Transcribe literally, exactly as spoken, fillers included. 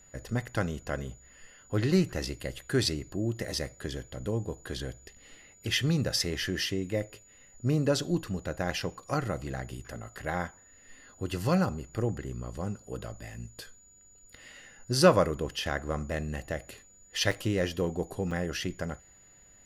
megtanítani, hogy létezik egy középút ezek között a dolgok között, és mind a szélsőségek, mind az útmutatások arra világítanak rá, hogy valami probléma van odabent. Zavarodottság van bennetek, sekélyes dolgok homályosítanak,